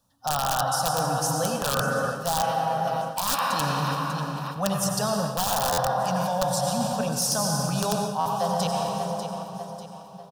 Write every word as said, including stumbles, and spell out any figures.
uh, several weeks later that acting, when it's done well, involves you putting some real, authentic